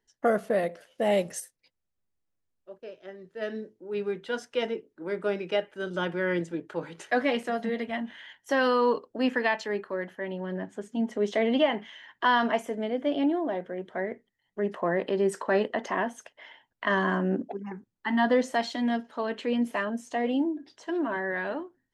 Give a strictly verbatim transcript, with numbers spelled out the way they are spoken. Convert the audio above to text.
Perfect, thanks. Okay, and then we were just getting, we're going to get the librarian's report. Okay, so I'll do it again. So we forgot to record for anyone that's listening, so we started again. Um, I submitted the annual library part report. It is quite a task. Um, we have another session of poetry and sound starting tomorrow.